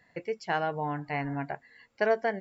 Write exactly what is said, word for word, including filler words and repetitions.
అయితే చాలా బావుంటాయన్నమాట. తర్వాత